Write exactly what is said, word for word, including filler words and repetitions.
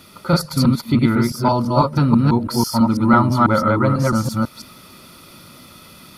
Custom figures hold open books on the grounds where a render